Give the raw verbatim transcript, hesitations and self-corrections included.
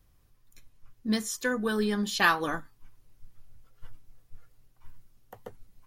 Mister William Shaler.